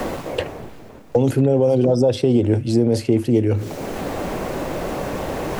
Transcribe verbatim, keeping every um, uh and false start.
Onun filmleri bana biraz daha şey geliyor. İzlemesi keyifli geliyor.